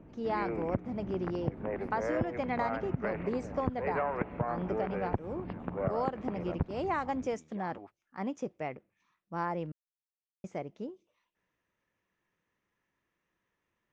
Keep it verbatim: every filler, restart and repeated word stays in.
Kia You, గోవర్ధనగిరియే. you made a పశువులు very తినడానికి fine గడ్డి impression. If ఇస్తోందట. they don't respond to అందుకని it, వారు well, you know, గోవర్ధనగిరికే యాగం చేస్తున్నారు అని చెప్పాడు. వారి సరికి